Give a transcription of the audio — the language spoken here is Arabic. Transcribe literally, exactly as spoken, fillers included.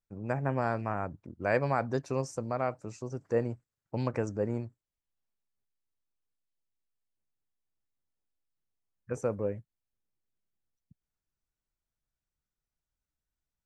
ان احنا مع مع اللعيبه ما عدتش نص الملعب في الشوط التاني، هم كسبانين. يس يا ابراهيم.